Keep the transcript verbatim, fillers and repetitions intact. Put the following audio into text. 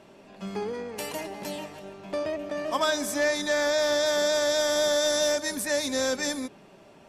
Aman Zeynep'im Zeynep'im